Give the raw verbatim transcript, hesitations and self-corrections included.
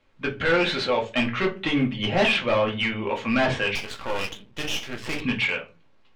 The process of encrypting the hash value of a message is called digital signature.